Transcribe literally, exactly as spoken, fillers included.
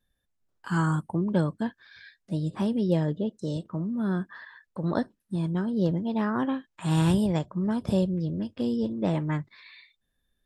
Ờ, cũng được á, tại vì thấy bây giờ giới trẻ cũng ờ, cũng ít nhà nói về mấy cái đó đó, à với lại cũng nói thêm về mấy cái vấn đề mà